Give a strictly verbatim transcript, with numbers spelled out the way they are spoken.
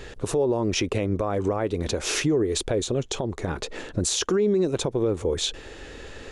Before long she came by riding at a furious pace on a tomcat and screaming at the top of her voice.